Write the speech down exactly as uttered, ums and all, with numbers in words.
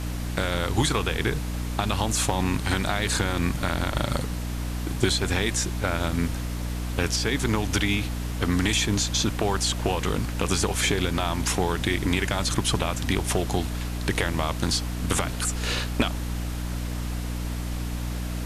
uh, hoe ze dat deden aan de hand van hun eigen... Uh, dus het heet um, het zevenhonderddrie Munitions Support Squadron. Dat is de officiële naam voor de Amerikaanse groep soldaten die op Volkel de kernwapens beveiligt. Nou,